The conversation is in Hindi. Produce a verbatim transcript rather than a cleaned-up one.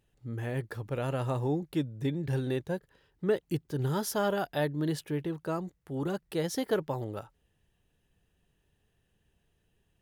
मैं घबरा रहा हूँ कि दिन ढलने तक मैं इतना सारा एडमिनिस्ट्रेटिव काम पूरा कैसे कर पाऊंगा।